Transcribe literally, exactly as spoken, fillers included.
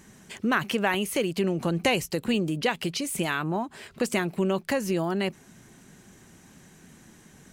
ma che va inserito in un contesto, e quindi già che ci siamo, questa è anche un'occasione